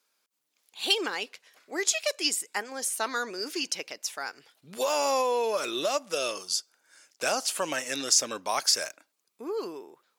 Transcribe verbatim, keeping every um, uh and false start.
Hey, Mike, where'd you get these endless summer movie tickets from? Whoa, I love those. That's from my endless summer box set. Ooh,